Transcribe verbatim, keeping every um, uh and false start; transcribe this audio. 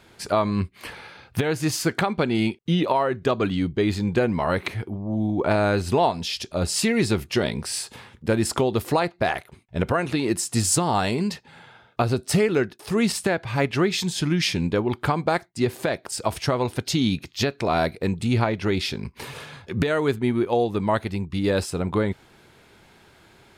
Um, there's this uh, company, E R W, based in Denmark, who has launched a series of drinks that is called the Flight Pack. And apparently it's designed as a tailored three-step hydration solution that will combat the effects of travel fatigue, jet lag, and dehydration. Bear with me with all the marketing B S that I'm going